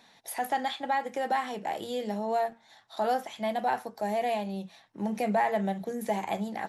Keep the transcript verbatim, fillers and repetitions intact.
بس حاسه ان احنا بعد كده بقى هيبقى ايه اللي هو، خلاص احنا هنا بقى في القاهره يعني، ممكن بقى لما نكون زهقانين